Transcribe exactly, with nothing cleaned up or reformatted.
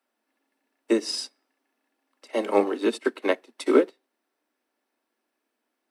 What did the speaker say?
this ten ohm resistor connected to it.